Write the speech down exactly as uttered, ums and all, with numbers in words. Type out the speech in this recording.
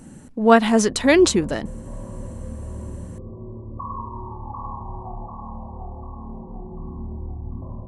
What has it turned to, then?